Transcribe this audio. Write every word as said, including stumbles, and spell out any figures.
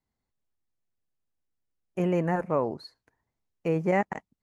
Elena Rose. Ella